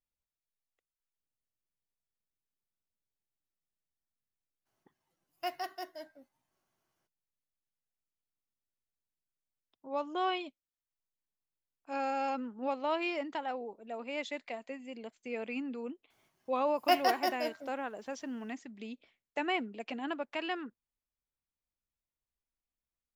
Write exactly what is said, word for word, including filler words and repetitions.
والله. أم والله انت لو لو هي شركة هتدي الاختيارين دول، وهو كل واحد هيختار على الأساس المناسب ليه، تمام. لكن أنا بتكلم.